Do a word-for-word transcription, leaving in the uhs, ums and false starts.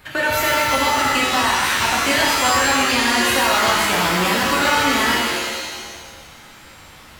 Pero observe cómo a partir, para, a partir de las cuatro de la mañana del sábado hacia mañana por la mañana